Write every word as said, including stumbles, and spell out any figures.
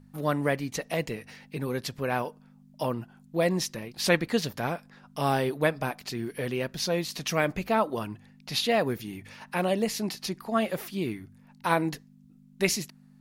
one ready to edit in order to put out on Wednesday. So because of that, I went back to early episodes to try and pick out one to share with you. And I listened to quite a few. And this is